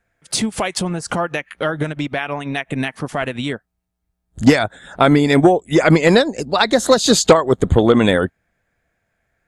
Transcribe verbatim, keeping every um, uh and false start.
two fights on this card that are going to be battling neck and neck for Fight of the Year. Yeah, I mean, and we'll, yeah, I mean, and then well, I guess let's just start with the preliminary.